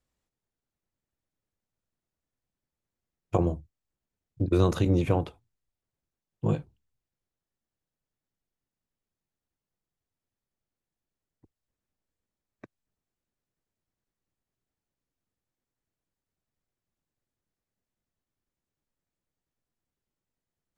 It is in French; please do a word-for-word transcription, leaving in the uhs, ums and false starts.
Clairement. Deux intrigues différentes. Ouais.